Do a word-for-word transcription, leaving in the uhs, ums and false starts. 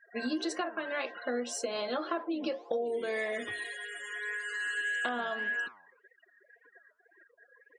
you just gotta find the right person. It'll happen when you get older. Um,